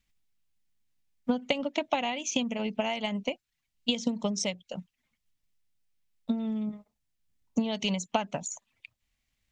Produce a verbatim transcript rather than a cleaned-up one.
No tengo que parar y siempre voy para adelante y es un concepto. Mm, y no tienes patas.